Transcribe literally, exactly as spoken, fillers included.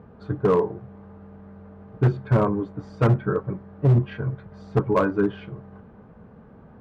to go. This town was the center of an ancient civilization.